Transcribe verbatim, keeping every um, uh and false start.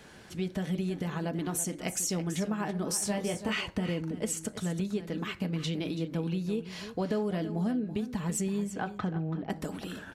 بتغريدة على منصة إكس يوم الجمعة أن أستراليا تحترم استقلالية المحكمة الجنائية الدولية ودورها المهم بتعزيز القانون الدولي.